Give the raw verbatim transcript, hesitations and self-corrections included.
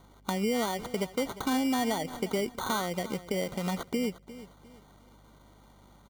I realized for the first time in my life the great power that the spirit must do.